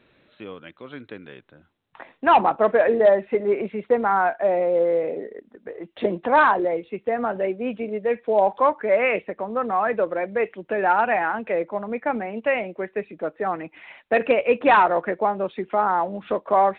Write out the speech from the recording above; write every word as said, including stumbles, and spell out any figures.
Cosa intendete? No, ma proprio il, il sistema eh, centrale, il sistema dei vigili del fuoco che secondo noi dovrebbe tutelare anche economicamente in queste situazioni, perché è chiaro che quando si fa un soccorso